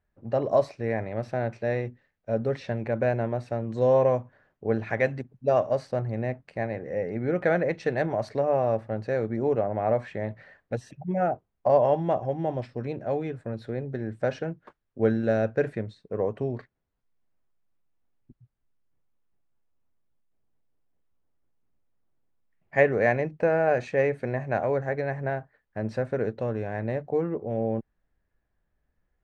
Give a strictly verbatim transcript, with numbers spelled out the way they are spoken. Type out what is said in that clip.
ده الأصل يعني. مثلا هتلاقي آه، دولشان جابانا مثلا، زارا، والحاجات دي كلها أصلا هناك يعني. آه، بيقولوا كمان اتش ان ام أصلها فرنساوي، بيقولوا، أنا معرفش يعني. بس هما اه هما هما مشهورين قوي الفرنسيين بالفاشن والبرفيومز، العطور. حلو. يعني انت شايف ان احنا اول حاجة ان احنا هنسافر ايطاليا، هناكل